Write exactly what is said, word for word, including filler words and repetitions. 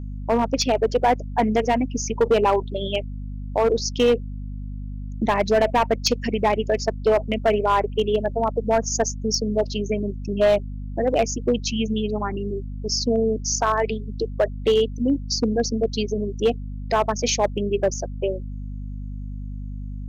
और वहां पे छह बजे बाद अंदर जाना किसी को भी अलाउड नहीं है। और उसके राजवाड़ा पे आप अच्छी खरीदारी कर सकते हो अपने परिवार के लिए, मतलब वहाँ पे बहुत सस्ती सुंदर चीजें मिलती है, मतलब ऐसी कोई चीज नहीं है जो वहाँ नहीं मिलती। सूट, साड़ी, दुपट्टे, इतनी सुंदर सुंदर चीजें मिलती है, तो आप वहाँ से शॉपिंग भी कर सकते हो।